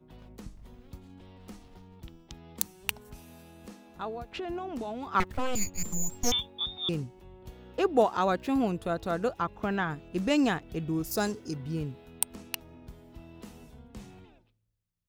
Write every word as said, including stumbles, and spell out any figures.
Awotwe no mbon akron Ibo awotwe ho ntoatodo akron a ibenya eduoson ebien